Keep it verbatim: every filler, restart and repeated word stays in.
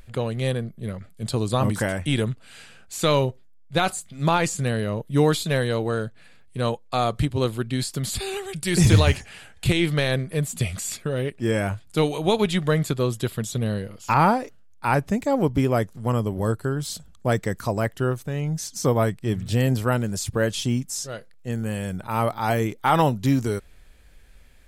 going in and, you know, until the zombies okay. eat them. So that's my scenario. Your scenario where, you know, uh, people have reduced them, reduced to like caveman instincts, right? Yeah. So what would you bring to those different scenarios? I I think I would be like one of the workers, like a collector of things. So like if mm-hmm. Jen's running the spreadsheets, right, and then I I I don't do the